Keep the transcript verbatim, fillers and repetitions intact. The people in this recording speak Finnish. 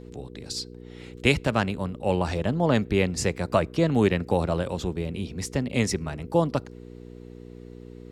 vuotias. Tehtäväni on olla heidän molempien sekä kaikkien muiden kohdalle osuvien ihmisten ensimmäinen kontakti